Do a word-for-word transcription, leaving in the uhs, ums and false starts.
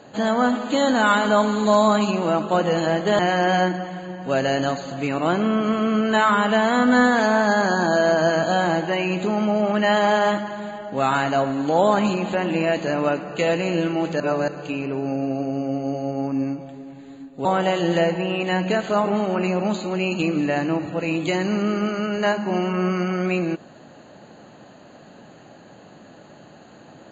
توكل على الله وقد هدانا ولنصبرن على ما آذيتمونا وعلى الله فليتوكل المتوكلون. قال الذين كفروا لرسلهم لنخرجنكم من